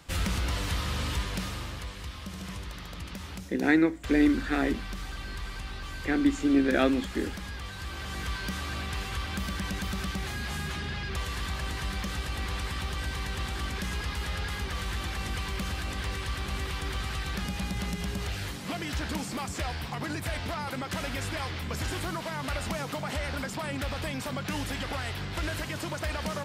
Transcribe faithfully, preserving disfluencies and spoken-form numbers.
A line of flame high can be seen in the atmosphere. Let me introduce myself. I really take pride in my cunning and stealth. But since you turn around, might as well go ahead and explain all the things I'ma do to your brain. Finna take you to a state of utter